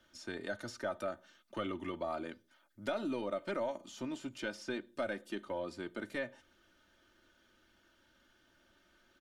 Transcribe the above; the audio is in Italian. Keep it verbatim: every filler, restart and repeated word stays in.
e a cascata quello globale. Da allora però sono successe parecchie cose, perché